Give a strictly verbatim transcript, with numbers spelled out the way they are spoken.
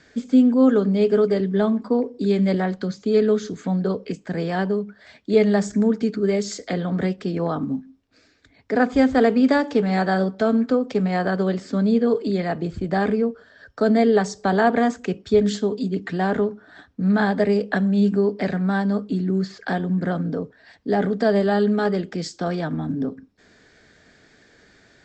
Distingo lo negro del blanco y en el alto cielo su fondo estrellado y en las multitudes el hombre que yo amo. Gracias a la vida que me ha dado tanto, que me ha dado el sonido y el abecedario, con él las palabras que pienso y declaro, madre, amigo, hermano y luz alumbrando, la ruta del alma del que estoy amando.